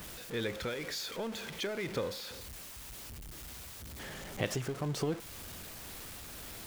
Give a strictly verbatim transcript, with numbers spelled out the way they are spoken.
Elektra X und Jarritos. Herzlich willkommen zurück.